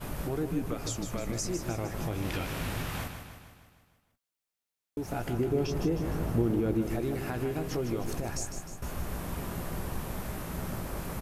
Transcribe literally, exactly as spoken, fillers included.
مورد بحث و بررسی قرار خواهیم داد. او عقیده داشت که بنیادی ترین حقیقت را یافته است.